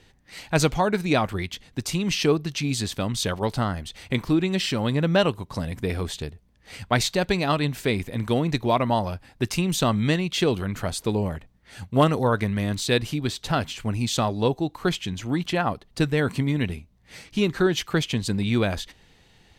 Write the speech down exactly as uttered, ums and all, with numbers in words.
As a part of the outreach, the team showed the Jesus film several times, including a showing at a medical clinic they hosted. By stepping out in faith and going to Guatemala, the team saw many children trust the Lord. One Oregon man said he was touched when he saw local Christians reach out to their community. He encouraged Christians in the U S